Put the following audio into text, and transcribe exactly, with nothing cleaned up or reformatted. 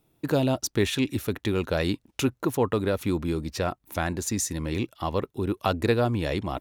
ആദ്യകാല special ഇഫക്റ്റുകൾക്കായി trick photography ഉപയോഗിച്ച fantasy സിനിമയിൽ അവർ ഒരു അഗ്രഗാമിയായി മാറി.